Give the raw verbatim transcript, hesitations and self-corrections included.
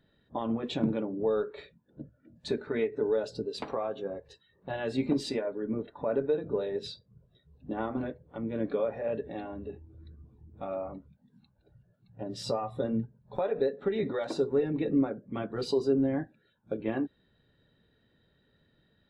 on which I'm going to work to create the rest of this project. And as you can see, I've removed quite a bit of glaze. Now I'm going to I'm going to go ahead and um, and soften quite a bit, pretty aggressively. I'm getting my my bristles in there again.